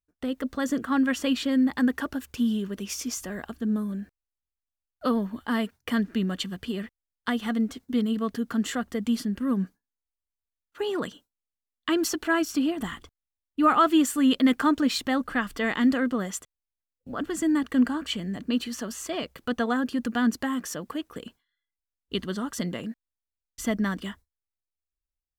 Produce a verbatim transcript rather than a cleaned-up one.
take a pleasant conversation and a cup of tea with a sister of the moon. Oh, I can't be much of a peer. I haven't been able to construct a decent room. Really? I'm surprised to hear that. You are obviously an accomplished spellcrafter and herbalist. What was in that concoction that made you so sick, but allowed you to bounce back so quickly? It was Oxenbane, said Nadia.